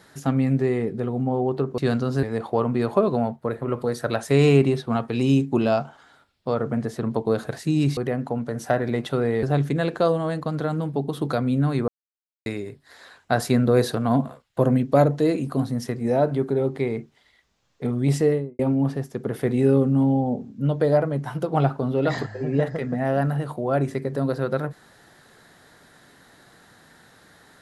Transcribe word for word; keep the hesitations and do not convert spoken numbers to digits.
también de, de algún modo u otro, pues, entonces de jugar un videojuego, como por ejemplo puede ser las series, una película, o de repente hacer un poco de ejercicio, podrían compensar el hecho de, pues, al final cada uno va encontrando un poco su camino y va eh, haciendo eso, ¿no? Por mi parte y con sinceridad, yo creo que hubiese, digamos, este, preferido no, no pegarme tanto con las consolas porque hay días que me da ganas de jugar y sé que tengo que hacer otra